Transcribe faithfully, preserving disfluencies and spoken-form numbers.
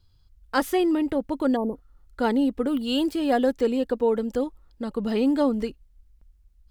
Assignment ఒప్పుకున్నాను, కానీ ఇప్పుడు ఏం చెయ్యాలో తెలియకపోవడంతో నాకు భయంగా ఉంది.